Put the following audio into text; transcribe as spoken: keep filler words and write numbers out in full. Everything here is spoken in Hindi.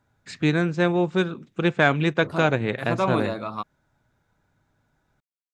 एक्सपीरियंस है वो फिर पूरी फैमिली तक ख, का रहे, खत्म ऐसा हो रहे। जाएगा। हाँ।